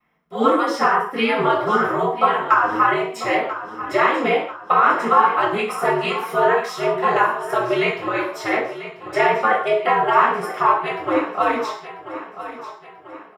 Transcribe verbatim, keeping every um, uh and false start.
पूर्व शास्त्रीय मधुर रूप पर आधारित छै, जाहिमे पाँच वा अधिक संगीत स्वरक श्रृंखला सम्मिलित होइत छै, जाहि पर एकटा राग स्थापित होइत अछि।